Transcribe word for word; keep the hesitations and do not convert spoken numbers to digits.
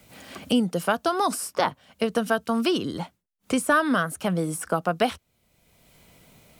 Inte för att de måste, utan för att de vill. Tillsammans kan vi skapa bättre